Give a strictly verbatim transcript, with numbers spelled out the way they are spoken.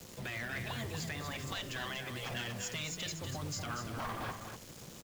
Bayer and his family fled Germany to the United States just before the start of World War